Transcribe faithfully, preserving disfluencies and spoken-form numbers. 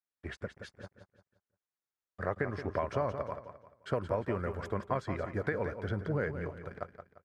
Rakennuslupa on saatava. Se on valtioneuvoston asia ja te olette sen puheenjohtaja.